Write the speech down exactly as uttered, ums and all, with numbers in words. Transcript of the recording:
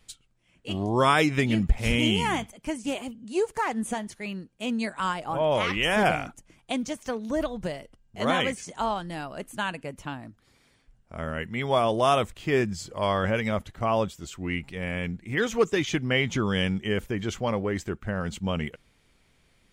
It, writhing in pain. You can't, because you, you've gotten sunscreen in your eye on oh, accident. Yeah. And just a little bit. And right. that was, oh, no, it's not a good time. All right. Meanwhile, a lot of kids are heading off to college this week, and here's what they should major in if they just want to waste their parents' money.